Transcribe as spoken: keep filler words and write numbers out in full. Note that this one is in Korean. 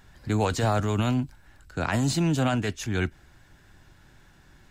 그리고 어제 하루는 그 안심전환대출 열